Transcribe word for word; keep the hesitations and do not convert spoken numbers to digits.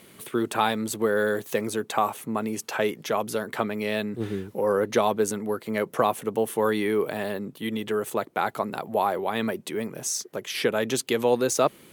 through times where things are tough, money's tight, jobs aren't coming in, mm-hmm. or a job isn't working out profitable for you, and you need to reflect back on that. Why? Why am I doing this? Like, should I just give all this up?